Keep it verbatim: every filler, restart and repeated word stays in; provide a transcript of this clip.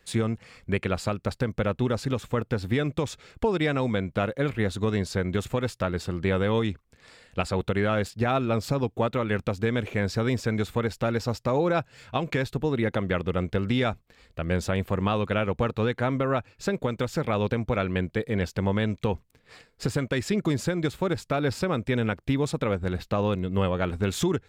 de que las altas temperaturas y los fuertes vientos podrían aumentar el riesgo de incendios forestales el día de hoy. Las autoridades ya han lanzado cuatro alertas de emergencia de incendios forestales hasta ahora, aunque esto podría cambiar durante el día. También se ha informado que el aeropuerto de Canberra se encuentra cerrado temporalmente en este momento. sesenta y cinco incendios forestales se mantienen activos a través del estado de Nueva Gales del Sur,